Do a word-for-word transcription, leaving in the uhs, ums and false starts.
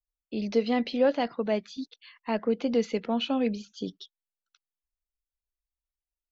Il devient pilote acrobatique à côté de ses penchants rugbystique.